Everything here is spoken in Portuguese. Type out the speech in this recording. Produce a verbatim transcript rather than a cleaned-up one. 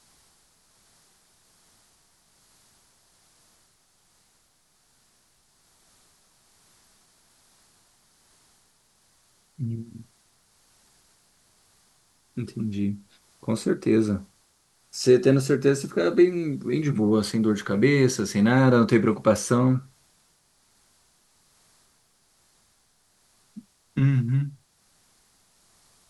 Hum, Entendi. Com certeza. Você tendo certeza, você fica bem, bem de boa, sem dor de cabeça, sem nada, não tem preocupação. Uhum.